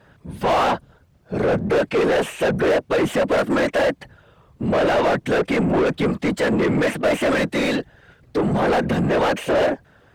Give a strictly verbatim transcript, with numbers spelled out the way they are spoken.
वा, रद्द केल्यास सगळे पैसे परत मिळत आहेत. मला वाटलं की मूळ किमतीच्या निम्मेच पैसे मिळतील. तुम्हाला धन्यवाद सर.